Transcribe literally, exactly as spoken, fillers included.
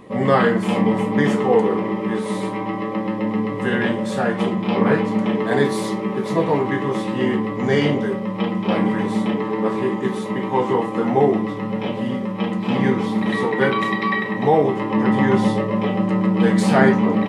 ninth of Beethoven is very exciting, right? And it's it's not only because he named it like this, but he, it's because of the mode he, he used. So that mode produces the excitement.